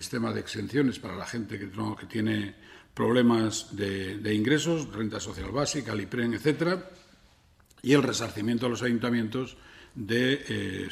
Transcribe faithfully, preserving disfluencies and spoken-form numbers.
Sistema de exenciones para la gente que, no, que tiene problemas de, de ingresos, renta social básica, Liprem, etcétera, y el resarcimiento a los ayuntamientos de eh,